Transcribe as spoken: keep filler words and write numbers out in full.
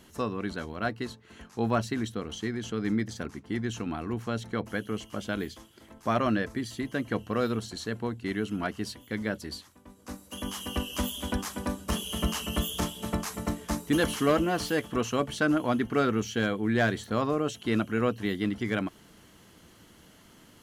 Θοδωρής Ζαγοράκης, ο Βασίλης Τωροσίδης, ο Δημήτρης Αλπικίδης, ο Μαλούφας και ο Πέτρος Πασαλής. Παρόν επίσης ήταν και ο πρόεδρος της ΕΠΟ, ο κύριος Μάχης Καγκάτσης. Την Εψλόρνας εκπροσώπησαν ο αντιπρόεδρος Ουλιάρης Θεόδωρος και η αναπληρώτρια γενική γραμματέα